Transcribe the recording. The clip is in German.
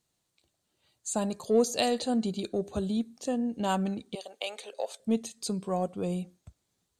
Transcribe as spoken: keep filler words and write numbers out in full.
Seine Großeltern, die die Oper liebten, nahmen ihren Enkel oft mit zum Broadway.